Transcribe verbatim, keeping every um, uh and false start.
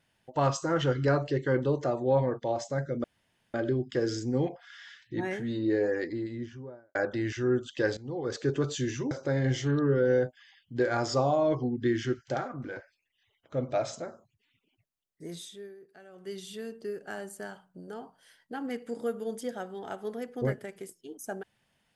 Mon passe-temps, je regarde quelqu'un d'autre avoir un passe-temps comme aller au casino et Ouais. puis euh, il joue à, à des jeux du casino. Est-ce que toi tu joues à certains jeux euh, de hasard ou des jeux de table comme passe-temps? Des jeux, alors des jeux de hasard, non. Non, mais pour rebondir avant, avant de répondre à Oui. ta question, ça